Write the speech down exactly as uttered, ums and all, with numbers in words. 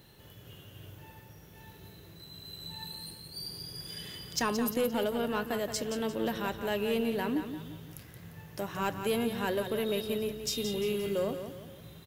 চামচ দিয়ে ভালোভাবে মাখা যাচ্ছিল না বলে হাত লাগিয়ে নিলাম। তো হাত দিয়ে আমি ভালো করে মেখে নিচ্ছি মুড়িগুলো।